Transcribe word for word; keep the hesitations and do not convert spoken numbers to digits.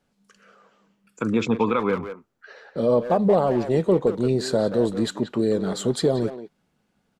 Srdečne pozdravujem. Pán Blaha, už niekoľko dní sa dosť diskutuje na sociálnych